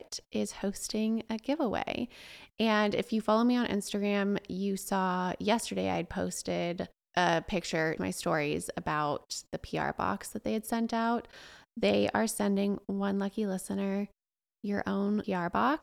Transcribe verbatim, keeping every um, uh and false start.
is hosting a giveaway. And if you follow me on Instagram, you saw yesterday I'd posted a picture in my stories about the P R box that they had sent out. They are sending one lucky listener your own P R box.